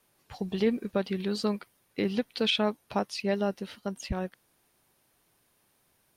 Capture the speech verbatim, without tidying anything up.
Problem über die Lösung elliptischer partieller Differentialgleichungen.